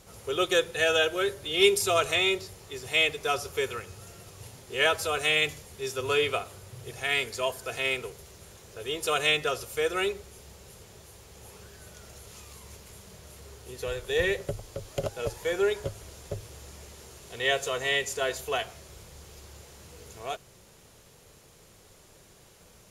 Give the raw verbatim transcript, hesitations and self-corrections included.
We look at how that works. The inside hand is the hand that does the feathering. The outside hand is the lever. It hangs off the handle. So the inside hand does the feathering. The inside hand there does the feathering. And the outside hand stays flat. All right.